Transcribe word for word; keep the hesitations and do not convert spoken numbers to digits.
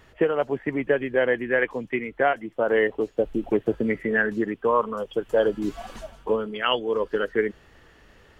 C'era la possibilità di dare, di dare continuità, di fare questa, questa semifinale di ritorno e cercare di, come mi auguro, che la Fiorentina